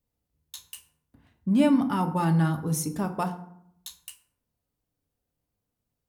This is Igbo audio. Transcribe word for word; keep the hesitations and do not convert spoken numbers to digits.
Nye m agwa na osikapa.